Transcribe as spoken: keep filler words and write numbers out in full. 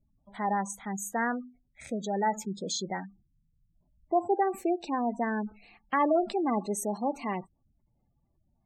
پرست هستم خجالت می‌کشیدم. با خودم فکر کردم الان که مدرسه ها تعطیل